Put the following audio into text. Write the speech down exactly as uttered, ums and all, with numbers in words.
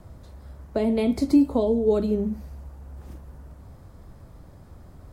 by an entity called Warian.